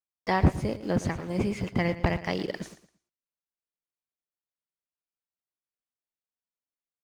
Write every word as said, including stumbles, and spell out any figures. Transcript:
quitarse los arneses y saltar el paracaídas.